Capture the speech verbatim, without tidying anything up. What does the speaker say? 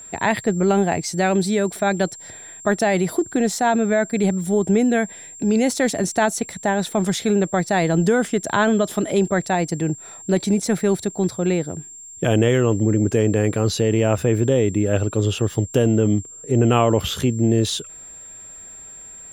Ja, eigenlijk het belangrijkste. Daarom zie je ook vaak dat partijen die goed kunnen samenwerken, die hebben bijvoorbeeld minder ministers en staatssecretaris van verschillende partijen. Dan durf je het aan om dat van één partij te doen, omdat je niet zoveel hoeft te controleren. Ja, in Nederland moet ik meteen denken aan C D A V V D, die eigenlijk als een soort van tandem in de naoorlogsgeschiedenis